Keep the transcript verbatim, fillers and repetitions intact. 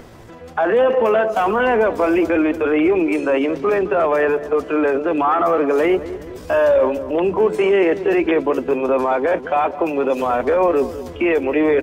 அதே போல தமிழக பள்ளி கல்வித்துறையும் இந்த இன்ஃபுளுன்சா வைரஸ் தொற்றிலிருந்து மாணவர்களை முன்கூட்டியே எச்சரிக்கைப்படுத்தும் விதமாக, காக்கும் விதமாக ஒரு முக்கிய முடிவை